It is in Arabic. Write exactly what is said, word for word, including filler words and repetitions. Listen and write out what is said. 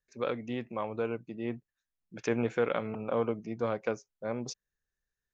تبقى جديد مع مدرب جديد، بتبني فرقة من أول وجديد وهكذا، فاهم؟ بس